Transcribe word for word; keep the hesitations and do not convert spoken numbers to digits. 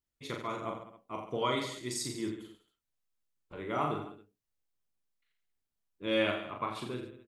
a- a- após esse rito, tá ligado? É, a partir daí.